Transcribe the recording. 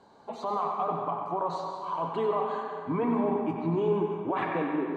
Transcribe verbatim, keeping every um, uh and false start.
صنع اربع فرص خطيره، منهم اثنين واحده